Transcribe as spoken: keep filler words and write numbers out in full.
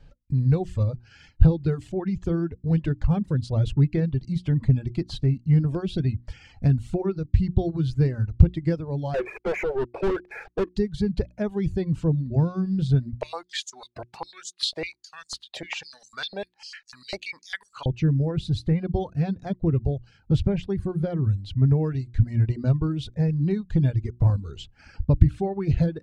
NOFA, held their forty-third Winter Conference last weekend at Eastern Connecticut State University. And For the People was there to put together a live special report that digs into everything from worms and bugs to a proposed state constitutional amendment and making agriculture more sustainable and equitable, especially for veterans, minority community members, and new Connecticut farmers. But before we head